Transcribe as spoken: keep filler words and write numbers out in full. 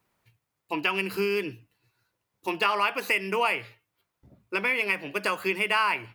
ผมจะเอาเงินคืน ผมจะเอา ร้อยเปอร์เซ็นต์ ด้วย แล้วไม่ว่ายังไงผมก็จะเอาคืนให้ได้